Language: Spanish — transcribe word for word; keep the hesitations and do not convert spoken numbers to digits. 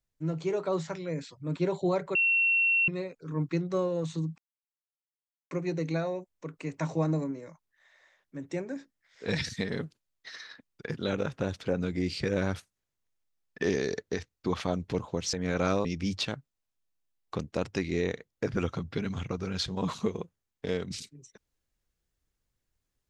No quiero causarle eso. No quiero jugar con rompiendo su propio teclado porque está jugando conmigo. ¿Me entiendes? Eh, la verdad estaba esperando que dijeras eh, es tu afán por jugar semi agrado y dicha contarte que es de los campeones más rotos en ese modo de juego. Em,